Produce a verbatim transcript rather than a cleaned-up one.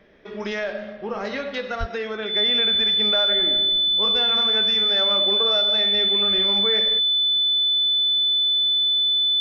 கூடிய ஒரு அயோக்கியத்தனத்தை இவர்கள் கையில் எடுத்திருக்கின்றார்கள். ஒருத்தன் கடந்து கத்தி இருந்தேன், அவன் கொள்றதா இருந்தா என்னைய கொண்டு இவன் போய்